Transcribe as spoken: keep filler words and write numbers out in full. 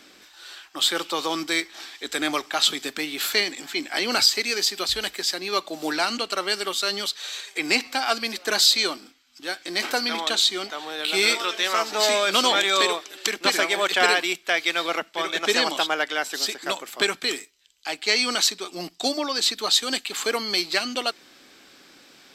¿no es cierto?, donde eh, tenemos el caso I T P y F E N, en fin, hay una serie de situaciones que se han ido acumulando a través de los años en esta administración, ¿ya? En esta administración estamos, estamos que... Otro tema, sí, no, no, pero, pero no saquemos otra arista que no corresponde, no seamos tan mala clase, concejal, sí, no, por favor. Pero espere, aquí hay una un cúmulo de situaciones que fueron mellando la...